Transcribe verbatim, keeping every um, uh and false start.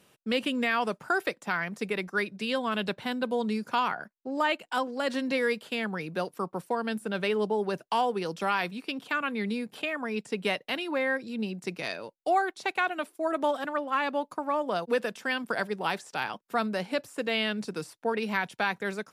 making now the perfect time to get a great deal on a dependable new car. Like a legendary Camry built for performance and available with all-wheel drive, you can count on your new Camry to get anywhere you need to go. Or check out an affordable and reliable Corolla with a trim for every lifestyle. From the hip sedan to the sporty hatchback, there's a